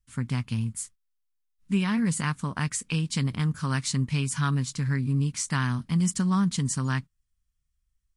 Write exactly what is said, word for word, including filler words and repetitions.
for decades. The Iris Apfel X H and M collection pays homage to her unique style and is to launch in select